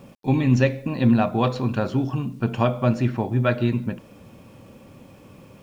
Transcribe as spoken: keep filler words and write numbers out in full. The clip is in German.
Um Insekten im Labor zu untersuchen, betäubt man sie vorübergehend mit